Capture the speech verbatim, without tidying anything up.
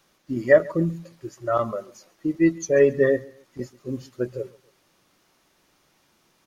Die Herkunft des Namens Pipistrellide ist umstritten.